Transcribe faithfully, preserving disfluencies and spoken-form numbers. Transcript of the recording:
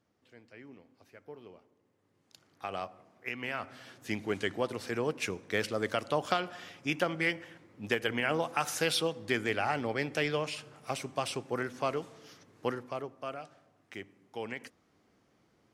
treinta y uno, hacia Córdoba, a la M A cincuenta y cuatro cero ocho, que es la de Cartaojal, y también determinado acceso desde la A noventa y dos a su paso por el faro, por el faro para que conecte.